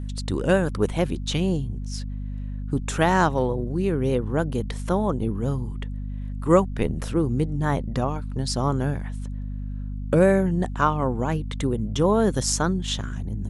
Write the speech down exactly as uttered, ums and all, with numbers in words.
to earth with heavy chains, who travel a weary, rugged, thorny road, groping through midnight darkness on earth, earn our right to enjoy the sunshine in the